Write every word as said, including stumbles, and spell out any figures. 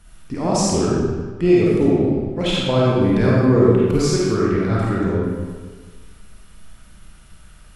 The ostler, being a fool, rushed violently down the road, vociferating after them.